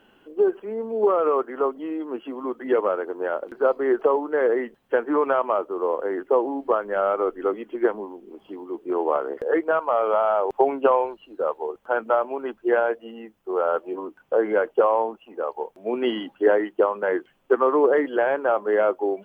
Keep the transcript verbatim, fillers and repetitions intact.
ရစီမှုကတော့ဒီလောက်ကြီးမရှိဘူးလို့သိရပါတယ်ခင်ဗျာ။စာပေအဆောက်အဦနဲ့အဲဂျန်စီယိုနာမှာဆိုတော့အဲအဆောက်အဦပညာကတော့ဒီလောက်ကြီးထိခိုက်မှုမရှိဘူးလို့ပြောပါတယ်။အဲဒီနားမှာကဘုံကျောင်းရှိတာပေါ့။ခန္ဓာမုနိဘုရားကြီးဆိုတာမျိုးအဲဒီကကျောင်းရှိတာပေါ့။မုနိဘုရားကြီးကျောင်း၌ကျွန်တော်တို့အဲဒီလမ်းနာမယာကို